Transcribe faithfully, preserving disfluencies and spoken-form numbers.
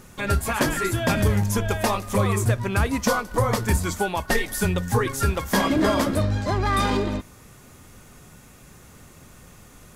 In a taxi, I move to the funk floor. You stepping out, you drunk, bro. This is for my peeps and the freaks in the front row.